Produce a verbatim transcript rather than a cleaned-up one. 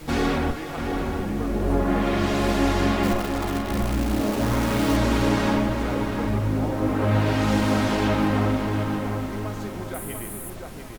Masih mujahidin.